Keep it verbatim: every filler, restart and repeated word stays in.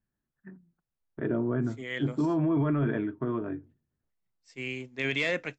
Pero bueno, estuvo Cielos. muy bueno el, el juego, David. Sí, debería de practicar